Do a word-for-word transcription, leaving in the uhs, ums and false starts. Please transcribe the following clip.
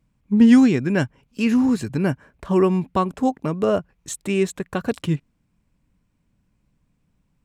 ꯃꯤꯑꯣꯏ ꯑꯗꯨꯅ ꯏꯔꯨꯖꯗꯅ ꯊꯧꯔꯝ ꯄꯥꯡꯊꯣꯛꯅꯕ ꯁ꯭ꯇꯦꯖꯇ ꯀꯥꯈꯠꯈꯤ꯫